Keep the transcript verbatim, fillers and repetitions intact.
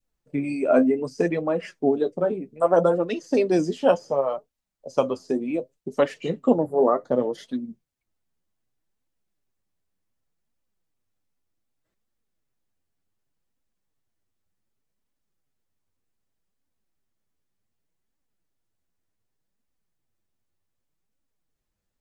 que ali não seria uma escolha para ir. Na verdade, eu nem sei ainda existe essa, essa doceria, porque faz tempo que eu não vou lá, cara. Eu acho que.